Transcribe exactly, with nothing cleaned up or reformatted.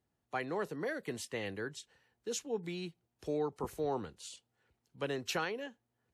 By North American standards, this will be poor performance. But in China,